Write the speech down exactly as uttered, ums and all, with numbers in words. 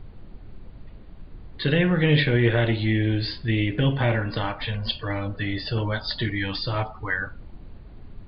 Today we're going to show you how to use the Fill Patterns options from the Silhouette Studio software.